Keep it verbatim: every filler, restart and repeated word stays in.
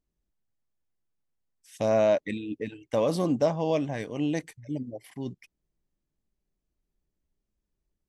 فالتوازن ده هو اللي هيقول لك هل المفروض.